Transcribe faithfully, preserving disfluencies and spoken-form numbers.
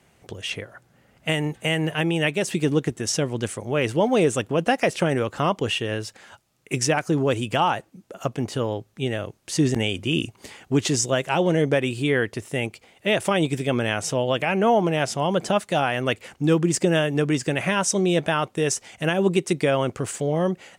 accomplish here? And, and I mean, I guess we could look at this several different ways. One way is like what that guy's trying to accomplish is exactly what he got up until, you know, Susan A D, which is like, I want everybody here to think, yeah, fine, you can think I'm an asshole. Like, I know I'm an asshole. I'm a tough guy. And like, nobody's going to, nobody's going to hassle me about this. And I will get to go and perform